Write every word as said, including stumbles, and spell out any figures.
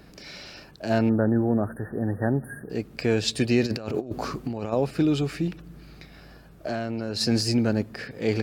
En ben nu woonachtig in Gent. Ik uh, studeerde daar ook moraalfilosofie. En uh, sindsdien ben ik eigenlijk